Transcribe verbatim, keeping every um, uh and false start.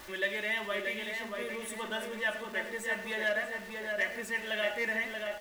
में लगे रहे। वाईटी के लिए सुबह दस बजे आपको प्रैक्टिस सेट दिया जा रहा है, प्रैक्टिस सेट लगाते रहें।